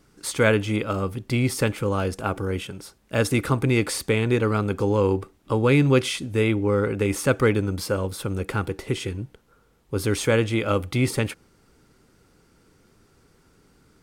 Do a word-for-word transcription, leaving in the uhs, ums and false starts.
strategy of decentralized operations. As the company expanded around the globe, a way in which they were they separated themselves from the competition was their strategy of decentralized